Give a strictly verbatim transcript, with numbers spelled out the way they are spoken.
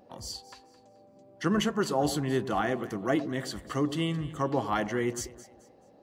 German Shepherds also need a diet with the right mix of protein, carbohydrates,